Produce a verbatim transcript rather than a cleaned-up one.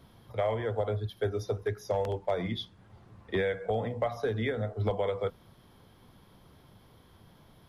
e agora a gente fez essa detecção no país, e é com, em parceria, né, com os laboratórios